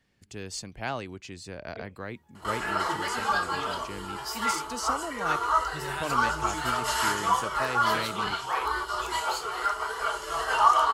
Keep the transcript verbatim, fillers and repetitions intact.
to Saint Pauli, which is a, a great, great move to the second division of Germany. Does, does someone like Connor Metcalfe, his experience, a player who maybe